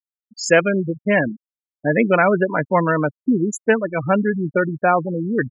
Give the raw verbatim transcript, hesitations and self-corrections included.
seven to ten. I think when I was at my former M S P, we spent like one hundred thirty thousand dollars a year